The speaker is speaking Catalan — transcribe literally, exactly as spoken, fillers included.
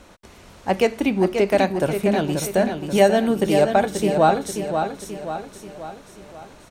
Aquest tribut té caràcter finalista i ha de nodrir a parts iguals